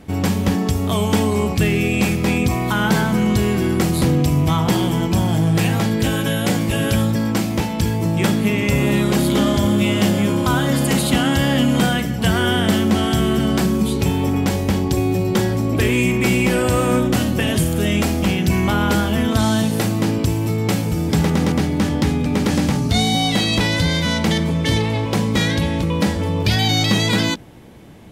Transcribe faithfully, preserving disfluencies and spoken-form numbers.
Oh baby, I'm losing my mind. I've got a girl. Your hair is long and your eyes they shine like diamonds. Baby, you're the best thing in my life.